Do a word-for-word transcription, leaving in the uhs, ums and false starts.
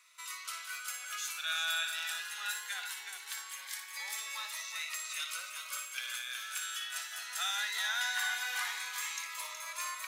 Mostra-lhe uma carta com uma gente andando a pé. Ai, ai.